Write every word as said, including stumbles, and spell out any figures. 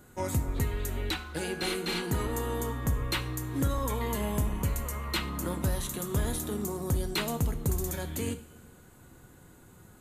Hey baby, no, no, no ves que me estoy muriendo por tu ratito.